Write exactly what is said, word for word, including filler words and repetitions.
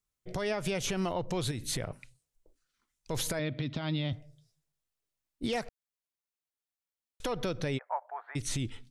pojawia się opozycja. Powstaje pytanie, jak kto do tej opozycji